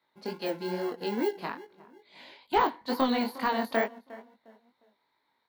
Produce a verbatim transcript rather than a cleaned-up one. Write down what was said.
to give you a recap. Yeah, just wanted to kind of start